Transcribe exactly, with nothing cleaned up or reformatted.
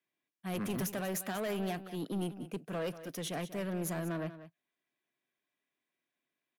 Aj tí mm-hmm. dostávajú stále nejaký iný typ projektu, takže aj to je veľmi zaujímavé.